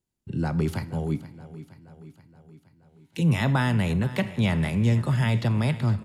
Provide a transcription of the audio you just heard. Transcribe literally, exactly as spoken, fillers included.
là bị phạt nguội. Cái ngã ba này nó cách nhà nạn nhân có hai trăm mét thôi.